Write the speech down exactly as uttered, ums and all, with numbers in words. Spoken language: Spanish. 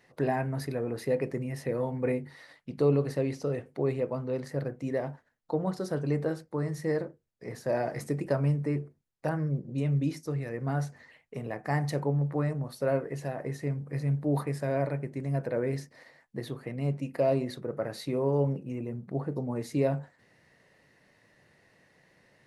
planos y la velocidad que tenía ese hombre y todo lo que se ha visto después, ya cuando él se retira, cómo estos atletas pueden ser esa, estéticamente tan bien vistos y además en la cancha, cómo pueden mostrar esa, ese, ese empuje, esa garra que tienen a través de su genética y de su preparación y del empuje, como decía.